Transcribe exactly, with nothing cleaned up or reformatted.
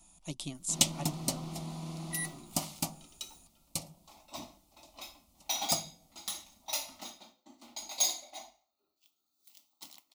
I can't see. I don't know.